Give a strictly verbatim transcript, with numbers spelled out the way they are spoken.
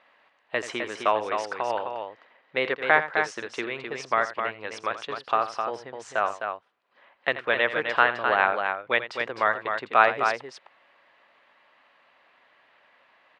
as he was always called, made a practice of doing his marketing as much as possible himself, and whenever time allowed, went to the market to buy his